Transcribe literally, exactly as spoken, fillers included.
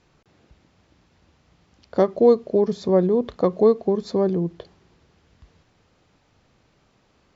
какой курс валют какой курс валют